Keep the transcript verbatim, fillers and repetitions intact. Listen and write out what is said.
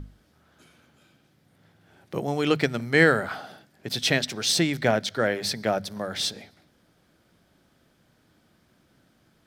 But when we look in the mirror, it's a chance to receive God's grace and God's mercy.